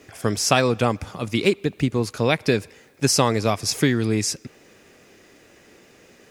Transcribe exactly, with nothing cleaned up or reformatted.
From Silo Dump of the eight-Bit People's Collective, this song is off his free release,